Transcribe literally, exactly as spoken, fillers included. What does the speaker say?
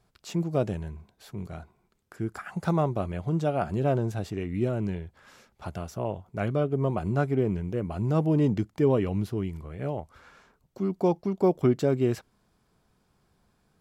친구가 되는 순간, 그 캄캄한 밤에 혼자가 아니라는 사실에 위안을 받아서 날 밝으면 만나기로 했는데 만나보니 늑대와 염소인 거예요. 꿀꺽꿀꺽 골짜기에